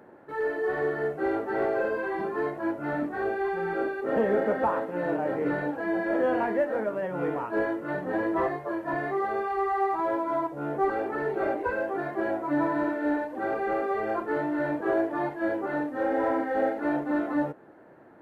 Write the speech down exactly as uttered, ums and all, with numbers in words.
这大声的来这，这来这个是为为嘛？